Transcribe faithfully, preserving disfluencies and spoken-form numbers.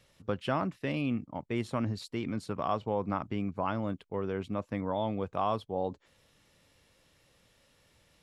But John Fain, based on his statements of Oswald not being violent or there's nothing wrong with Oswald,